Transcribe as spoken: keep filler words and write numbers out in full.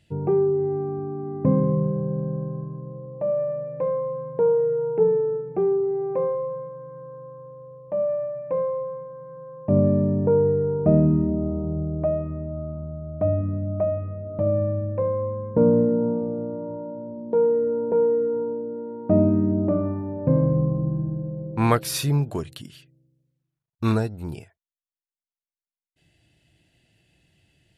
Максим Горький. На дне.